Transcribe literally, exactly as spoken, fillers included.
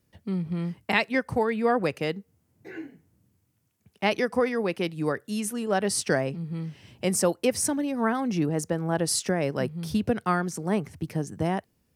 Mm-hmm. At your core, you are wicked. At your core, you're wicked. You are easily led astray. Mm-hmm. And so if somebody around you has been led astray, like mm-hmm. keep an arm's length, because that